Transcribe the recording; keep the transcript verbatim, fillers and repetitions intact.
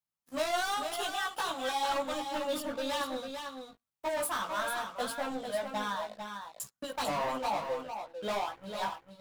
เมื่อคิดเนี่ยแต่งแล้วมันมันมีชุดหรือยังกูสามารถไปช่วยมึงเลือกได้คือแต่งให้หล่อหล่อหล่อเนี่ย